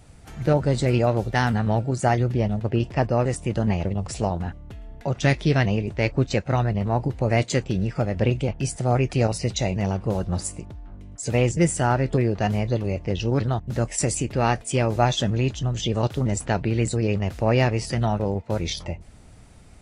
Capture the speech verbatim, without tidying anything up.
Događaji ovog dana mogu zaljubljenog bika dovesti do nervnog sloma. Očekivane ili tekuće promjene mogu povećati njihove brige i stvoriti osjećaj nelagodnosti. Zvezde savjetuju da ne delujete žurno dok se situacija u vašem ličnom životu ne stabilizuje i ne pojavi se novo uporište.